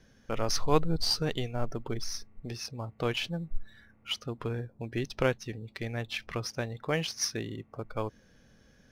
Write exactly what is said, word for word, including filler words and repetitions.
расходуются, и надо быть весьма точным, чтобы убить противника, иначе просто они кончатся, и пока